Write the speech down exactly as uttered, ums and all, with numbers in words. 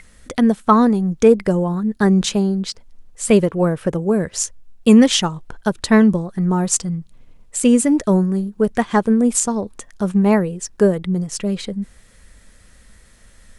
and the fawning did go on unchanged, save it were for the worse, in the shop of Turnbull and Marston, seasoned only with the heavenly salt of Mary's good ministration.